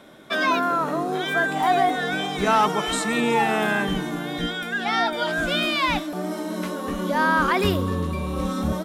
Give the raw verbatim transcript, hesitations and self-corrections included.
ما أعوفك أبد يا أبو حسين، يا أبو حسين، يا علي.